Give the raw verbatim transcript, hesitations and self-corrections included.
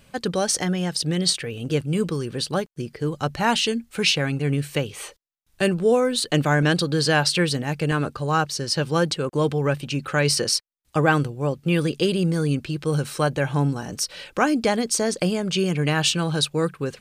to bless M A F's ministry and give new believers like Liku a passion for sharing their new faith. And wars, environmental disasters, and economic collapses have led to a global refugee crisis. Around the world, nearly eighty million people have fled their homelands. Brian Dennett says A M G International has worked with